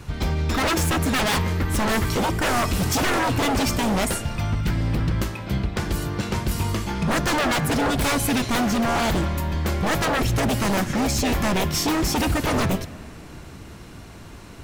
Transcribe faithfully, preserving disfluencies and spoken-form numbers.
この施設ではその記録を一覧に展示しています。元の祭りに関する展示もあり、元の人々の風習と歴史を知ることができます。